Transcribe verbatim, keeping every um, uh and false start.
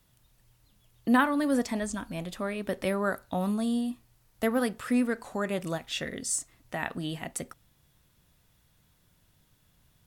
not only was attendance not mandatory, but there were only, there were like pre-recorded lectures that we had to